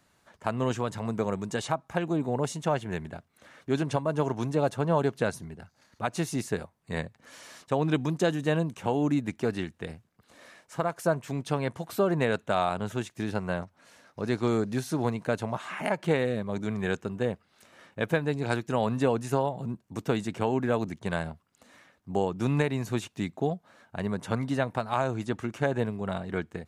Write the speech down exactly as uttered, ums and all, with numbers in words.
단문 오십 원 장문 백 원에 문자 샵 팔구일공으로 신청하시면 됩니다. 요즘 전반적으로 문제가 전혀 어렵지 않습니다. 맞힐 수 있어요. 예. 자, 오늘의 문자 주제는 겨울이 느껴질 때. 설악산 중청에 폭설이 내렸다는 소식 들으셨나요? 어제 그 뉴스 보니까 정말 하얗게 막 눈이 내렸던데 에프엠 댕진 가족들은 언제 어디서부터 이제 겨울이라고 느끼나요? 뭐 눈 내린 소식도 있고 아니면 전기장판 아유 이제 불 켜야 되는구나 이럴 때